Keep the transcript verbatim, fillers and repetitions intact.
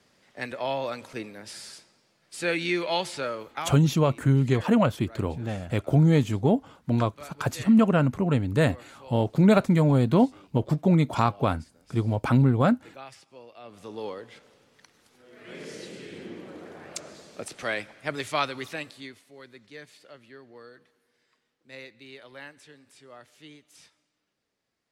전시와 교육에 활용할 수 있도록 네. 공유해주고 뭔가 같이 협력을 하는 프로그램인데 어, 국내 같은 경우에도 뭐 국공립과학관 그리고 뭐 박물관. Let's pray. Heavenly Father, we thank you for the gift of your word. May it be a lantern to our feet.